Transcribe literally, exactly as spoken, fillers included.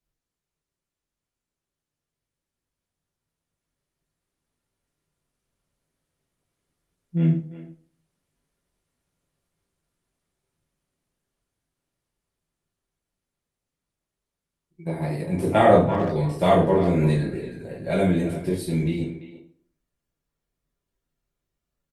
مم. ده حقيقة. انت تعرف برضه انت تعرف برضه ان ال- ال- القلم اللي انت بترسم بيه